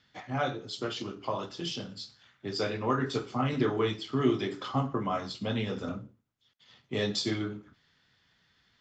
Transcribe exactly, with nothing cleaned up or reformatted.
had, especially with politicians, is that in order to find their way through, they've compromised, many of them, into